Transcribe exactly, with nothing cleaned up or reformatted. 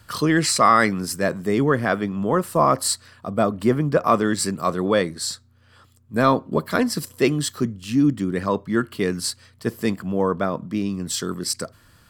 clear signs that they were having more thoughts about giving to others in other ways. Now, what kinds of things could you do to help your kids to think more about being in service to others?